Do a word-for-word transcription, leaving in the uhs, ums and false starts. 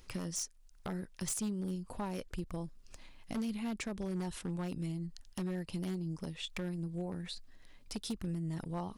because are seemingly quiet people, and they'd had trouble enough from white men, American and English, during the wars, to keep them in that walk.